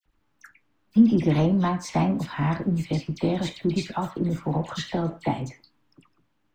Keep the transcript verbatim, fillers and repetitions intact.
Niet iedereen maakt zijn of haar universitaire studies af in de vooropgestelde tijd.